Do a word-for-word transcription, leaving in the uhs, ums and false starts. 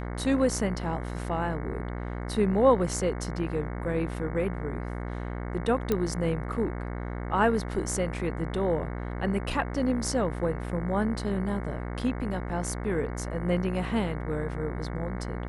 Two were sent out for firewood. Two more were set to dig a grave for Redruth. The doctor was named Cook. I was put sentry at the door, and the captain himself went from one to another, keeping up our spirits and lending a hand wherever it was wanted.